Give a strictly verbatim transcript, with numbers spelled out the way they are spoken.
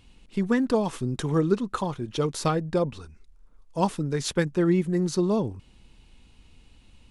He went often to her little cottage outside Dublin. Often they spent their evenings alone.